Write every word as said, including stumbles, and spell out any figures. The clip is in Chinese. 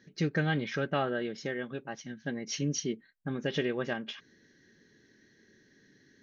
就刚刚你说到的，有些人会把钱分给亲戚，那么在这里我想插